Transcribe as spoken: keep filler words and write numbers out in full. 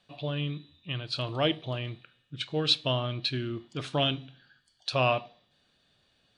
plane and its own right plane, which correspond to the front, top,